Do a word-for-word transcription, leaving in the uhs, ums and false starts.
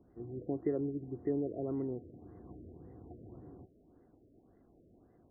Je vais vous compter la musique du Père Noël à la monnaie.